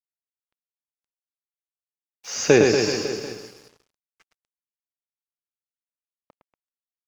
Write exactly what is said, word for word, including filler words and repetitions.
ses